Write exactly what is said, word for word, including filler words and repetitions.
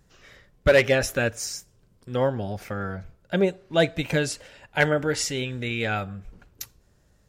But I guess that's normal for, I mean, like, because I remember seeing the, um,